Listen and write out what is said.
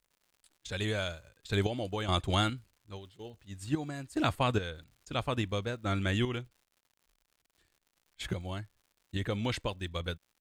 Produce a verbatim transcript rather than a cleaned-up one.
j'allais, euh, j'allais voir mon boy Antoine l'autre jour, puis il dit « Yo man, tu sais l'affaire, de, tu sais l'affaire des bobettes dans le maillot, là? » Je suis comme « Ouais. » Il est comme « Moi, je porte des bobettes